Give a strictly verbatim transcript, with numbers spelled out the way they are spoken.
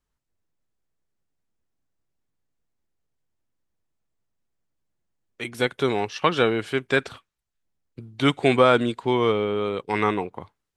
Exactement. Je crois que j'avais fait peut-être deux combats amicaux euh, en un an, quoi.